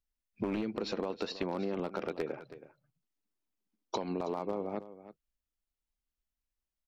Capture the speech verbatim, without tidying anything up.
Volien preservar el testimoni en la carretera. Com la lava va